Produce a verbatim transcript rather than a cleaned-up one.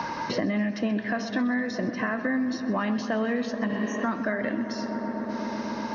and entertained customers in taverns, wine cellars, and in front gardens.